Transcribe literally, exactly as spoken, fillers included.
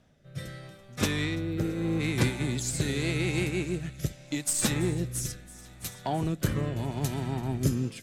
They say it sits on a country